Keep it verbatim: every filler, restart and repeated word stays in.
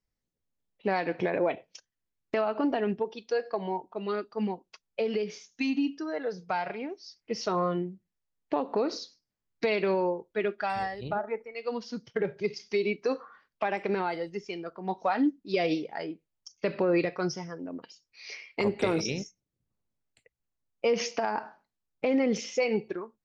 Claro, claro. Bueno, te voy a contar un poquito de cómo, cómo, cómo el espíritu de los barrios, que son pocos, pero, pero cada Ok. barrio tiene como su propio espíritu para que me vayas diciendo como cuál y ahí, ahí te puedo ir aconsejando más. Ok. Entonces, está en el centro.